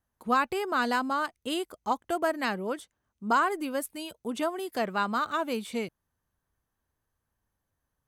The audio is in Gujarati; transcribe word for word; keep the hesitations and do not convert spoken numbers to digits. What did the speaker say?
ગ્વાટેમાલામાં એક ઓક્ટોબરના રોજ બાળ દિવસની ઉજવણી કરવામાં આવે છે.